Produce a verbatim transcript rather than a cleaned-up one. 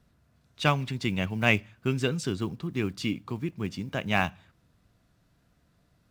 Trong chương trình ngày hôm nay, hướng dẫn sử dụng thuốc điều trị covid mười chín tại nhà.